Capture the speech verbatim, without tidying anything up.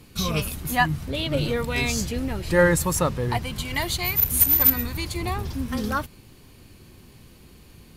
Shades. Yep. Leave it, you're wearing Juno shades. Darius, what's up, baby? Are they Juno shades from the movie Juno? Mm-hmm. I love